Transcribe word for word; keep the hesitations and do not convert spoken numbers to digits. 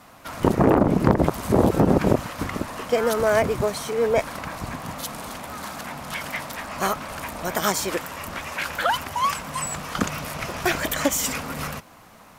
池の周りご周目。あ、また走る。また走る。